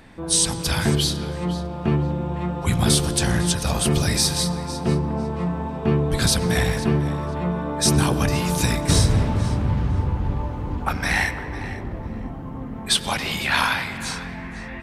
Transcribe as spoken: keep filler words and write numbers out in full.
Sometimes we must return to those places, because a man is not what he thinks. A man is what he hides.